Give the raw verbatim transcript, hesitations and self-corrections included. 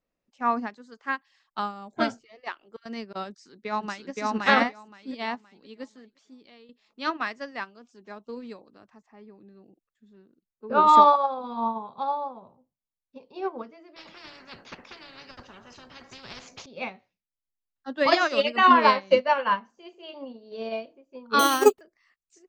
挑一下，就是它，呃，会嗯。写两个那个指标嘛，一个是什么嗯。S-P-F，一个是 P-A，你要买这两个指标都有的，它才有那种就是都哦，有效。哦。因因为我在这边看了那个他看的那个房子说它只有 S-P-F。啊，对，我要有那个 学到了 P-A。学到了，谢谢你，谢谢你。啊，这这